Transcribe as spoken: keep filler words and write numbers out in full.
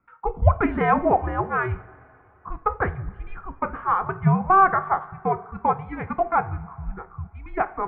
ก็พูดไปแล้วบอกแล้วไงคือตั้งแต่อยู่ที่นี่คือปัญหามันเยอะมากอะค่ะคือตอนคือตอนนี้ยังไงก็ต้องการเงินคืนอะคือพี่ไม่อยากจะ